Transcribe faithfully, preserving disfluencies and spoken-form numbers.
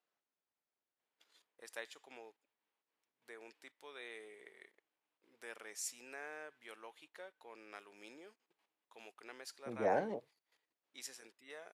Está hecho como de un tipo de, de resina biológica con aluminio, como que una mezcla rara. Ya. Y se sentía